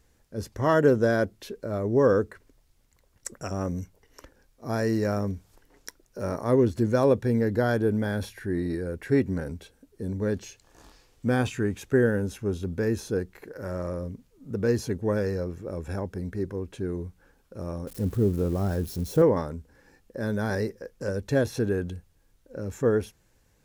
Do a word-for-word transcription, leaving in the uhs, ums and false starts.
As part of that uh, work, um, I, um, uh, I was developing a guided mastery uh, treatment in which mastery experience was the basic, uh, the basic way of, of helping people to uh, improve their lives and so on. And I uh, tested it uh, first